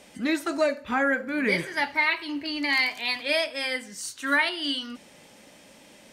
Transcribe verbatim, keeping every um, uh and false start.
These look like pirate booty. This is a packing peanut and it is straying.